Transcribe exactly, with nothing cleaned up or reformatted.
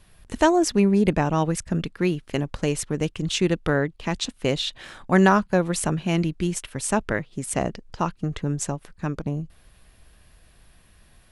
The fellows we read about always come to grief in a place where they can shoot a bird, catch a fish, or knock over some handy beast for supper, he said, talking to himself for company.